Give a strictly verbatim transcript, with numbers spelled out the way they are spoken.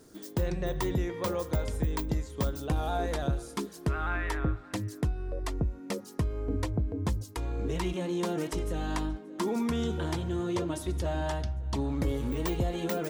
Then they believe all of us in this world liars. Liars. Baby girl, you're a cheater. To me, I know you're my sweetheart. To me, baby girl, you're a